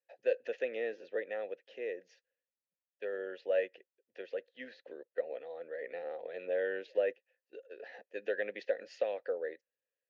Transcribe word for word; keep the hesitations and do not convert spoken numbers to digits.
The the thing is is right now with kids, there's, like there's, like, youth group going on right now, and there's, like, th they're gonna be starting soccer right